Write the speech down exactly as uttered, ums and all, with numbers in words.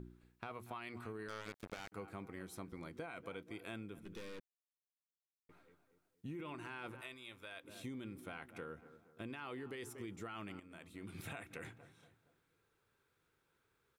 have a fine career at a tobacco company or something like that. But at the end of the day, you don't have any of that human factor. And now you're basically drowning in that human factor.